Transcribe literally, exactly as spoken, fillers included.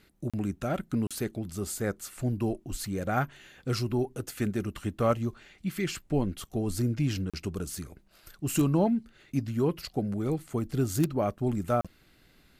O militar, que no século dezassete fundou o Ceará, ajudou a defender o território e fez ponte com os indígenas do Brasil. O seu nome e de outros como ele foi trazido à atualidade.